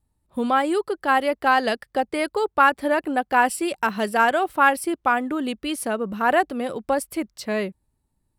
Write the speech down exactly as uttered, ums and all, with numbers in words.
हुमायूँक कार्यकालक कतेको पाथरक नक्काशी आ हजारो फारसी पाण्डुलिपिसब भारतमे उपस्थित छै।